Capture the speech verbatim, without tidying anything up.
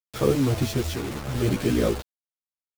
თავენ მათი შერჩეული ამერიკელი ავტორი.